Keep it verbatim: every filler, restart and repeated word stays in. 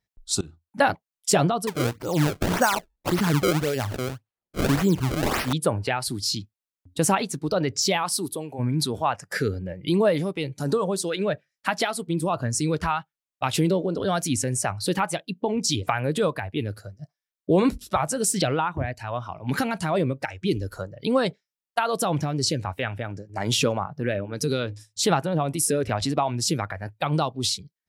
是。那讲到这个，我们大家其实很多人都有讲说，习近平是几种加速器，就是他一直不断的加速中国民主化的可能，因为会变，很多人会说，因为他加速民主化，可能是因为他把权力都用到自己身上，所以他只要一崩解，反而就有改变的可能。我们把这个视角拉回来台湾好了，我们看看台湾有没有改变的可能，因为大家都知道我们台湾的宪法非常非常的难修嘛，对不对？我们这个宪法征收条文第十二条，其实把我们的宪法改成刚到不行。